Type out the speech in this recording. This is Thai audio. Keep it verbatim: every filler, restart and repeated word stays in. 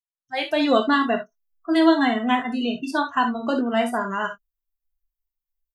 ไร้ประโยชน์มากแบบเขาเรียกว่าไงงานอดิเรกที่ชอบทำมันก็ดูไร้สาระ